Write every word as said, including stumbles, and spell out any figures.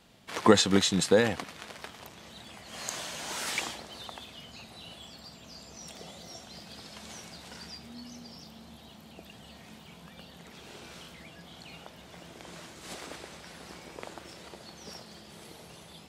progressively since there.